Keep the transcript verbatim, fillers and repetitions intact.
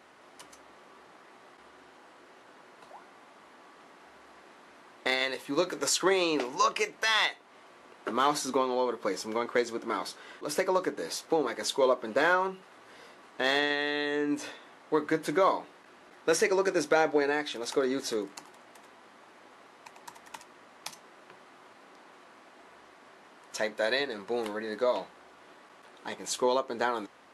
And if you look at the screen, look at that! The mouse is going all over the place. I'm going crazy with the mouse. Let's take a look at this. Boom, I can scroll up and down. And we're good to go. Let's take a look at this bad boy in action. Let's go to YouTube. Type that in and boom, we're ready to go. I can scroll up and down on